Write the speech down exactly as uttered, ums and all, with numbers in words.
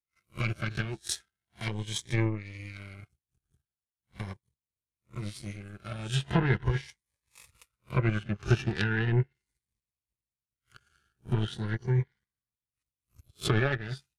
But if I don't, I will just do a, uh, uh, let me see here, uh, just probably a push. Probably just be pushing air in, most likely. So yeah, guys,